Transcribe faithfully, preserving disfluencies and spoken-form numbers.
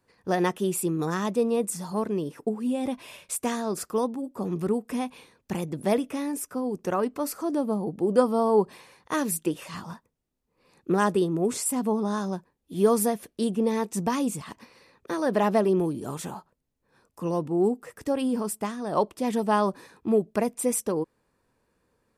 Len akýsi mládenec z horných uhier stál s klobúkom v ruke pred velikánskou trojposchodovou budovou a vzdychal. Mladý muž sa volal Jozef Ignác Bajza, ale vraveli mu Jožo. Klobúk, ktorý ho stále obťažoval, mu pred cestou